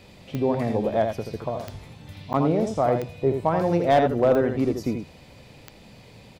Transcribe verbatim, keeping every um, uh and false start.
door handle to access the car. On the inside, they finally added leather and heated seats.